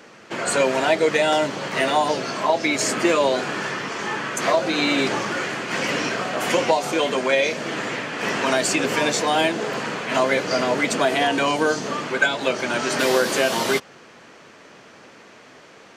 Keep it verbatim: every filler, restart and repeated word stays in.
So when I go down and I'll I'll be still, I'll be a football field away when I see the finish line, and I'll and I'll reach my hand over without looking. I just know where it's at. And I'll reach